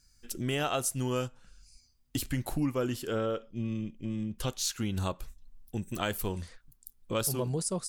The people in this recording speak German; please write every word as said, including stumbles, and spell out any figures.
mehr als nur, ich bin cool, weil ich äh, ein, ein Touchscreen habe und ein iPhone. Weißt und du? Man muss auch